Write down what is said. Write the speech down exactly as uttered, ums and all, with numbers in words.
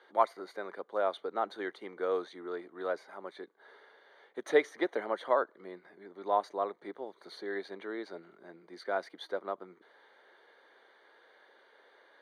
watch the Stanley Cup playoffs, but not until your team goes you really realize how much it it takes to get there, how much heart. I mean, we lost a lot of people to serious injuries, and, and these guys keep stepping up and